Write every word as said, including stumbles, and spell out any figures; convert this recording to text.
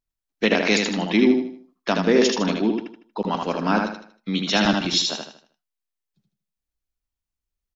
Per aquest motiu, també és conegut com a format mitjana pista.